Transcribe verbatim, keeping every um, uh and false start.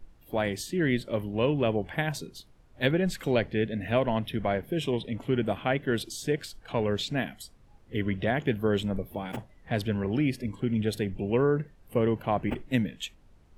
fly a series of low-level passes. Evidence collected and held onto by officials included the hiker's six color snaps. A redacted version of the file has been released, including just a blurred, photocopied image.